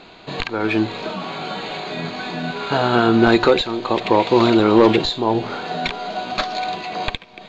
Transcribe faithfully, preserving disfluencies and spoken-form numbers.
version. Um, the cuts aren't cut properly, they're a little bit small.